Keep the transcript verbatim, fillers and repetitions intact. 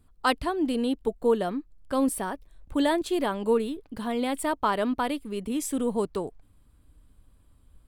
अठम दिनी पूकोलम कंसात फुलांची रांगोळी घालण्याचा पारंपारिक विधी सुरू होतो.